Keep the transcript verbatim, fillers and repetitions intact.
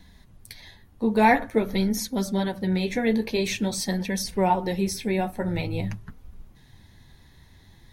Gugark Province was one of the major educational centers throughout the history of Armenia.